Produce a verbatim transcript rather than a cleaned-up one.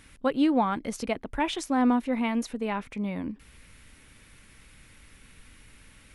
What you want is to get the precious lamb off your hands for the afternoon.